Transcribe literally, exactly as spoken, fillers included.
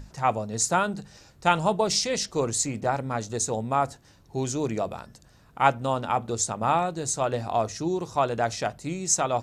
توانستند تنها با شش کرسی در مجلس امت حضور یابند. عدنان عبدالصمد، صالح عاشور، خالد الشتی، صلاح